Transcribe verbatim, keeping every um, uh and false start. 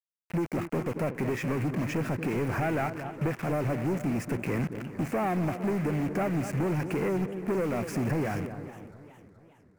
החליט לחטות אותה כדי שלא יתמשך הכאב הלאה בחלל הגוף ולהסתכן, ופעם מחליט במוטב לסבול הכאב ולא להפסיד היד.